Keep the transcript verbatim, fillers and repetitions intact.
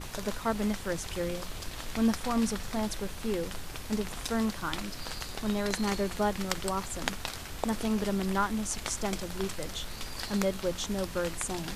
of the Carboniferous period, when the forms of plants were few, and of the fern kind, when there was neither bud nor blossom, nothing but a monotonous extent of leafage, amid which no bird sang.